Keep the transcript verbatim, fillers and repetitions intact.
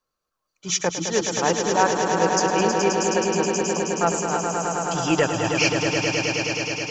Die stabile Zweifellage gehört zu den Lebensmitteln, die jeder beherrscht.